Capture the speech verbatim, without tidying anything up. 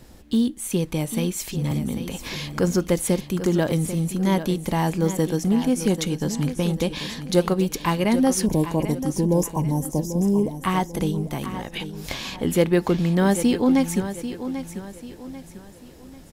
y siete a seis finalmente, con su tercer título en Cincinnati tras los de dos mil dieciocho y dos mil veinte. Djokovic agranda su récord de títulos a Masters mil a treinta y nueve. El serbio culminó así un éxito